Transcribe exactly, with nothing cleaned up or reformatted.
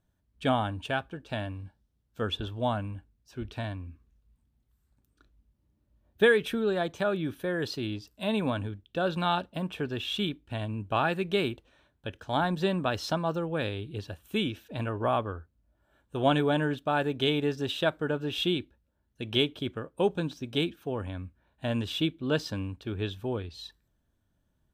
John chapter ten, verses one through ten. Very truly I tell you, Pharisees, anyone who does not enter the sheep pen by the gate, but climbs in by some other way, is a thief and a robber. The one who enters by the gate is the shepherd of the sheep. The gatekeeper opens the gate for him, and the sheep listen to his voice.